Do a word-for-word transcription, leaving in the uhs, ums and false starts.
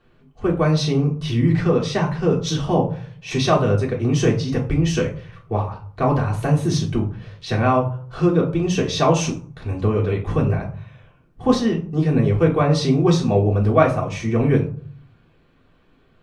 会关心体育课下课之后学校的这个饮水机的冰水，哇，高达三四十度，想要喝个冰水消暑，可能都有点困难。或是你可能也会关心，为什么我们的外扫区永远